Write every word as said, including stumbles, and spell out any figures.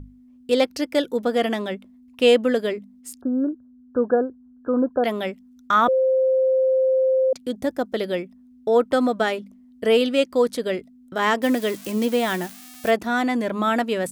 Electrical ഉപകരണങ്ങൾ, കേബിളുകൾ, steel, തുകൽ, തുണിത്തരങ്ങൾ, ആഭരണങ്ങൾ, യുദ്ധക്കപ്പലുകൾ, ഓട്ടോമൊബൈൽ, റെയിൽവേ കോച്ചുകൾ, വാഗണുകൾ എന്നിവയാണ് പ്രധാന നിർമ്മാണ വ്യവസായങ്ങൾ.